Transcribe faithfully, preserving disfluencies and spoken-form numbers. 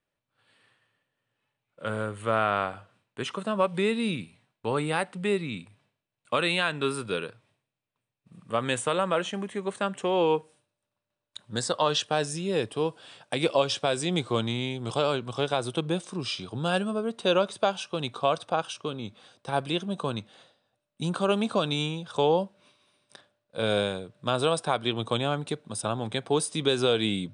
و بهش گفتم باید بری، باید بری، آره این اندازه داره. و مثالم براش این بود که گفتم تو مثل آشپزیه، تو اگه آشپزی میکنی میخوای میخوای غذا تو بفروشی، خب معلومه باید بری تراکت پخش کنی، کارت پخش کنی، تبلیغ میکنی، این کارو میکنی. خب منظورم از تبلیغ میکنی هم همین که مثلا ممکن پستی بذاری،